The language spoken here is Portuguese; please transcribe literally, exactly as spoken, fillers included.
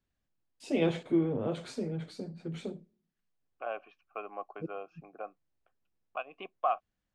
Sim, acho que, acho que sim, acho que sim, cem por cento. Ah, é fixe de fazer uma coisa assim grande. Mano, e tipo, pá.